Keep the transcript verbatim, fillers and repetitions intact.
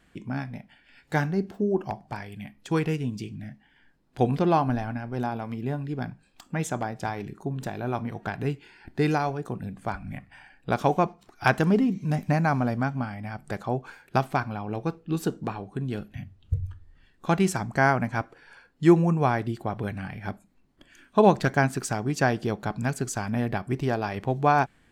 มากเนี่ยการได้พูดออกไปเนี่ยช่วยได้จริงๆนะผมทดลองมาแล้วนะเวลาเรามีเรื่องที่แบบไม่สบายใจหรือกุ้มใจแล้วเรามีโอกาสได้ได้เล่าให้คนอื่นฟังเนี่ยแล้วเขาก็อาจจะไม่ได้แนะนำอะไรมากมายนะครับแต่เขารับฟังเราเราก็รู้สึกเบาขึ้นเยอะนะข้อที่สามสิบเก้านะครับยุ่งวุ่นวายดีกว่าเบื่อหน่ายครับเขาบอกจากการศึกษาวิจัยเกี่ยวกับนักศึกษาในระดับวิทยาลัยพบว่า